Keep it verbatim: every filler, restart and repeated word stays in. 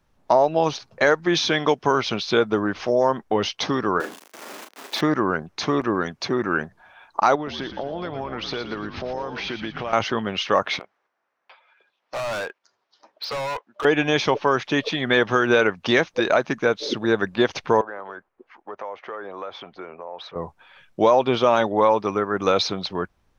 almost every single person said the reform was tutoring, tutoring, tutoring, tutoring. I was the only one who said the reform should be classroom instruction. All right. So great initial first teaching. You may have heard that of GIFT. I think that's, we have a GIFT program with, with Australian lessons in it also. Well-designed, well-delivered lessons where